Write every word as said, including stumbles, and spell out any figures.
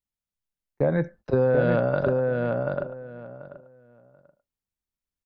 كانت كانت آه، آه،